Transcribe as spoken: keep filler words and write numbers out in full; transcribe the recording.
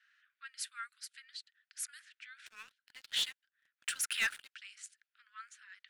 When his work was finished, the smith drew forth a little ship, which was carefully placed on one side.